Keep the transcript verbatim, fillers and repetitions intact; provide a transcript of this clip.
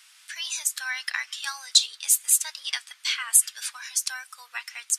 Prehistoric archaeology is the study of the past before historical records